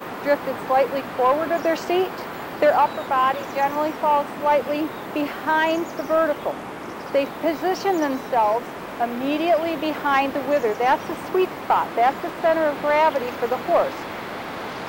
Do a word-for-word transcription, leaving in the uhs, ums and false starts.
drifted slightly forward of their seat. Their upper body generally falls slightly behind the vertical. They position themselves immediately behind the wither. That's the sweet spot. That's the center of gravity for the horse.